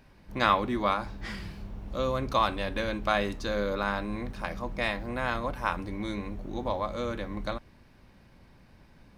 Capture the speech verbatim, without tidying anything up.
เหงาดิวะเออวันก่อนเนี่ยเดินไปเจอร้านขายข้าวแกงข้างหน้าก็ถามถึงมึงกูก็บอกว่าเออเดี๋ยวมันก็